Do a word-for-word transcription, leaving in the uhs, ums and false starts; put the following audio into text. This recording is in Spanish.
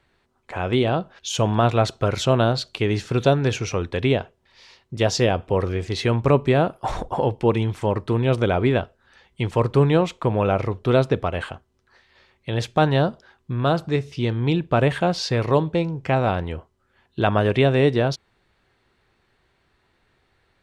Cada día son más las personas que disfrutan de su soltería, ya sea por decisión propia o por infortunios de la vida, infortunios como las rupturas de pareja. En España, más de cien mil parejas se rompen cada año. La mayoría de ellas